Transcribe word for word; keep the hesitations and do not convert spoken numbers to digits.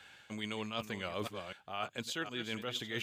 we know nothing of, uh, and certainly the investigation